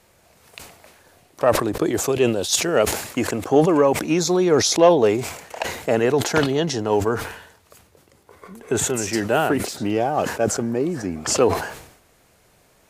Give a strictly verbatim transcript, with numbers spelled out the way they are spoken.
properly put your foot in the stirrup, you can pull the rope easily or slowly, and it'll turn the engine over as soon as you're done. Freaks me out. That's amazing. So